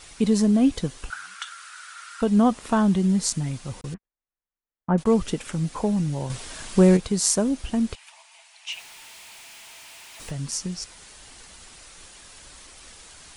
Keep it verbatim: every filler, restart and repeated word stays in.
It is a native plant, but not found in this neighbourhood. I brought it from Cornwall, where it is so plentiful in the cheap fences.